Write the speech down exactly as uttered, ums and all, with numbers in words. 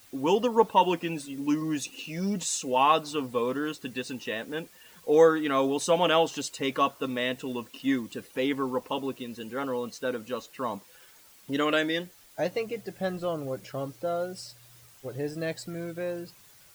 will the Republicans lose huge swaths of voters to disenchantment? Or, you know, will someone else just take up the mantle of Q to favor Republicans in general instead of just Trump? You know what I mean? I think it depends on what Trump does, what his next move is.